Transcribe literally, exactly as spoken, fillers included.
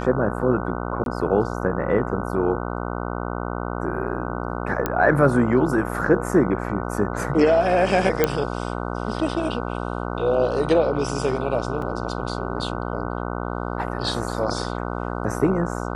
stell mal vor, du kommst so raus, dass deine Eltern so äh, einfach so Josef Fritzl gefühlt sind. Ja, ja, ja, genau. Ja, genau, aber es ist ja genau das, ne? Also was machst du? Das ist schon krank. Alter, das ist schon krass. Das Ding ist,